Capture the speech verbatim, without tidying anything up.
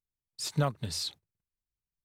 Snugness.